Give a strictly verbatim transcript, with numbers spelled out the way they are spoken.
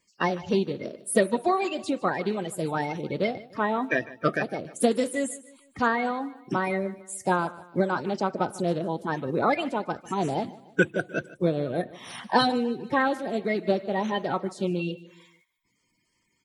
I hated it. So before we get too far, I do want to say why I hated it, Kyle. Okay. Okay. Okay. So this is Kyle, Meyer, Scott. We're not going to talk about snow the whole time, but we are going to talk about climate. um, Kyle's written a great book that I had the opportunity